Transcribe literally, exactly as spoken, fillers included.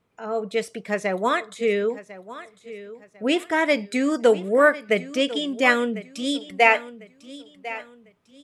Oh, just because I want to. Because I want to. We've got to do the work, the digging down deep, that